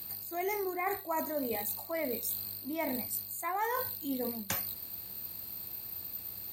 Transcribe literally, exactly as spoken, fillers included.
Suelen durar cuatro días: jueves, viernes, sábado y domingo.